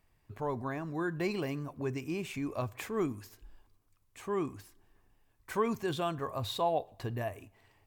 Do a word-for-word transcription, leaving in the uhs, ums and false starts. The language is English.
The program, we're dealing with the issue of truth. Truth. Truth is under assault today.